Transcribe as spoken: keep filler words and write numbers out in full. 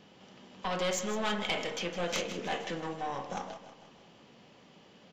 Or there's no one at the table that you'd like to know more about?